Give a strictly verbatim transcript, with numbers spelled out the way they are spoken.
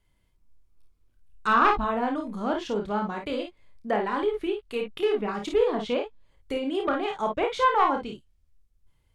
આ ભાડાનું ઘર શોધવા માટે દલાલી ફી કેટલી વાજબી હશે તેની મને અપેક્ષા નહોતી.